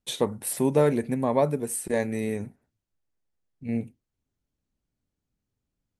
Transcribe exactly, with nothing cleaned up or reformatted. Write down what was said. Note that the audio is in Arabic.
اشرب صودا الاتنين مع بعض بس يعني. مم.